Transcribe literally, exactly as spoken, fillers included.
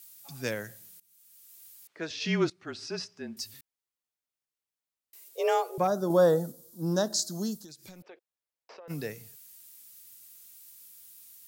there because she was persistent. You know, by the way, next week is Pentecost Sunday.